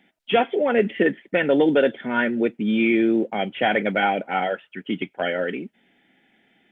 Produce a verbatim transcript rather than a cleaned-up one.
Just wanted to spend a little bit of time with you um, chatting about our strategic priorities.